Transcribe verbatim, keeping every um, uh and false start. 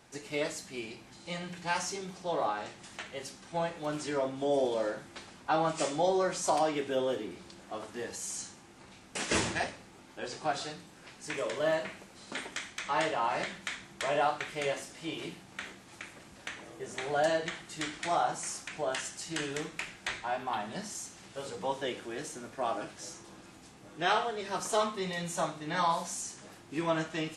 The K S P. In potassium chloride, it's zero point one zero molar. I want the molar solubility of this. Okay? There's a question. So you go lead, iodide, write out the K S P, is lead two plus plus two I minus. Those are both aqueous in the products. Now when you have something in something else, you want to think